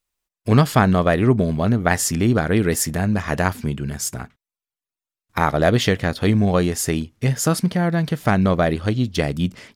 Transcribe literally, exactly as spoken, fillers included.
اونا فناوری رو به عنوان وسیله‌ای برای رسیدن به هدف میدونستن. اغلب شرکت‌های مقایسه‌ای احساس می‌کردن که فناوری‌های جدید